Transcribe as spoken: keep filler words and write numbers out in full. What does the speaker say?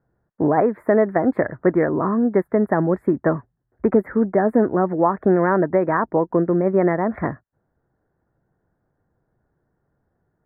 Life's an adventure with your long-distance amorcito. Because who doesn't love walking around the Big Apple con tu media naranja?